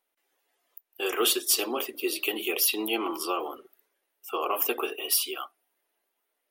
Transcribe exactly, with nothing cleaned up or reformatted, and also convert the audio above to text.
Rrus d tamurt i d-yezgan gar sin n yimenẓawen, Tuṛaft akked Asya.